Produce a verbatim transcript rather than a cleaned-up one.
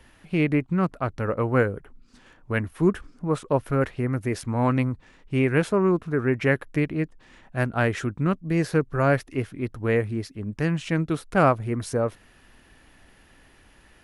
He did not utter a word. When food was offered him this morning, he resolutely rejected it, and I should not be surprised if it were his intention to starve himself